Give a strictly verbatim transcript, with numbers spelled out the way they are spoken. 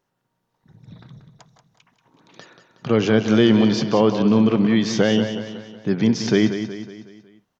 Projeto de Lei Municipal de número mil e cem, de vinte e seis